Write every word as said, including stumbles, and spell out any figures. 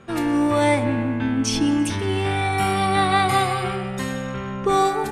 问青天。